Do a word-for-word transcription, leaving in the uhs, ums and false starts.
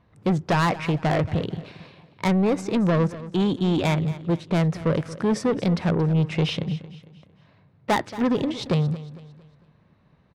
is dietary therapy, and this involves E E N, which stands for Exclusive Enteral Nutrition. That's really interesting.